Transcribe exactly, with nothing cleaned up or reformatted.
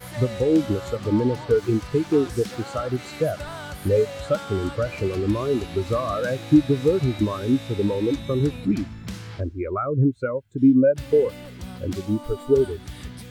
The boldness of the minister in taking this decided step made such an impression on the mind of the Tsar as to divert his mind for the moment from his grief, and he allowed himself to be led forth and to be persuaded.